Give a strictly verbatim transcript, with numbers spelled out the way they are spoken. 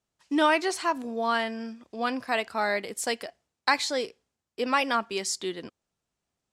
No, I just have one one credit card. It's like actually it might not be a student.